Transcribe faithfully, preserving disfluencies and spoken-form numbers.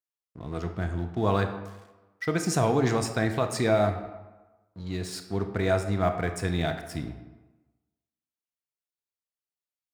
možno úplne hlúpu, ale všeobecne sa hovorí, že vlastne tá inflácia je skôr priaznivá pre ceny akcií.